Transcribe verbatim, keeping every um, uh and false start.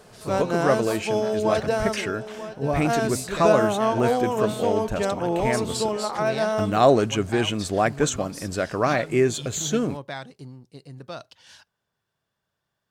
The book of Revelation is like a picture painted with colors lifted from Old Testament canvases. A knowledge of visions like this one in Zechariah is assumed. About it in, in the book.